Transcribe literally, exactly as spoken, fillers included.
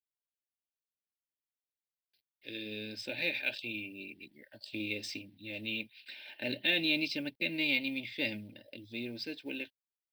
آآ صحيح أخي أخي ياسين، يعني الآن يعني تمكنا يعني من فهم الفيروسات والاق